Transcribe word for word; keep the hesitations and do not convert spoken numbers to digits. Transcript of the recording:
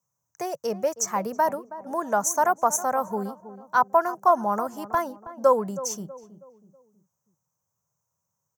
ତେ ଏବେ ଛାଡ଼ିବାରୁ ମୁଁ ଲସର ପସର ହୋଇ ଆପଣଙ୍କ ମଣୋହି ପାଇଁ ଦୌଡ଼ିଛି।